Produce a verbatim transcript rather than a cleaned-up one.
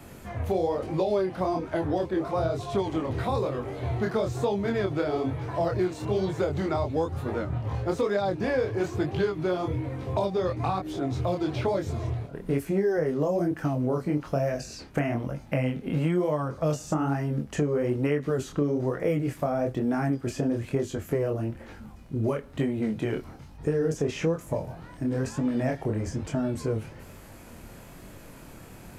for low-income and working-class children of color, because so many of them are in schools that do not work for them. And so the idea is to give them other options, other choices. If you're a low-income working-class family and you are assigned to a neighborhood school where eighty-five to ninety percent of the kids are failing, what do you do? There is a shortfall and there are some inequities in terms of